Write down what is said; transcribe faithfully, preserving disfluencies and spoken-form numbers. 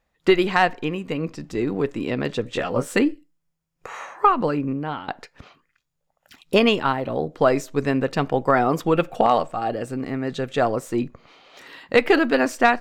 Did he have anything to do with the image of jealousy? Probably not. Any idol placed within the temple grounds would have qualified as an image of jealousy. It could have been a statue